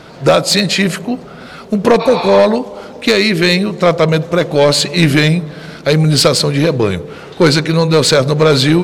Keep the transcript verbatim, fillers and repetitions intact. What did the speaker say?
dado científico, um protocolo que aí vem o tratamento precoce e vem a imunização de rebanho, coisa que não deu certo no Brasil.